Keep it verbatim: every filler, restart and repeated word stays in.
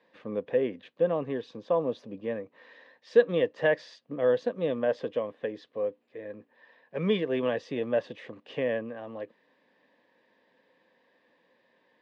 from the page. Been on here since almost the beginning. Sent me a text or sent me a message on Facebook, and immediately when I see a message from Ken, I'm like,